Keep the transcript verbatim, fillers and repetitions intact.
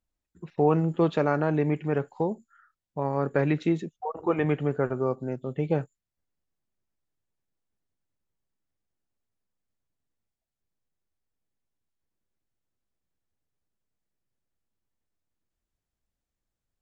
Phone तो चलाना limit में रखो। और पहली चीज, फोन को लिमिट में कर दो अपने तो, ठीक है।